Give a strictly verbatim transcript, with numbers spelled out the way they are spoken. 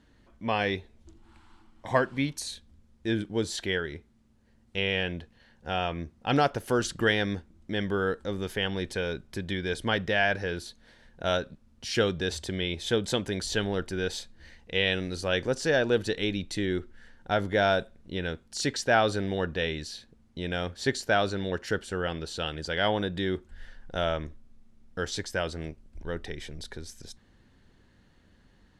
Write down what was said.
my heartbeats is, was scary. And um, I'm not the first Graham member of the family to, to do this. My dad has uh, showed this to me, showed something similar to this. And was like, let's say I live to eighty-two. I've got, you know, six thousand more days, you know, six thousand more trips around the sun. He's like, I want to do, um, or six thousand rotations, because this